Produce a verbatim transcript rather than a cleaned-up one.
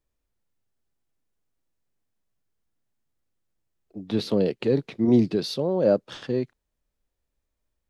deux cents et quelques, mille deux cents, et après,